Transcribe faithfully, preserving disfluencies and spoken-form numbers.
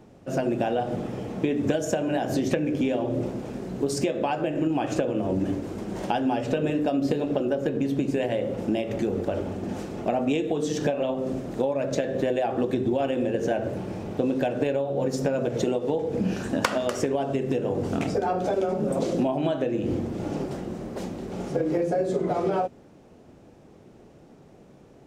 साल निकाला, फिर दस साल मैंने असिस्टेंट किया हूँ, उसके बाद मैनेजमेंट मास्टर बना हूँ मैं। आज मास्टर में कम से कम पंद्रह से बीस पिक्चर है नेट के ऊपर, और अब ये कोशिश कर रहा हूँ और अच्छा चले। आप लोग की दुआ रहे मेरे साथ, तो मैं करते रहो और इस तरह बच्चे लोग को आशीर्वाद देते रहो। सर आपका नाम? मोहम्मद अली। सर ढेर सारी शुभकामनाएं।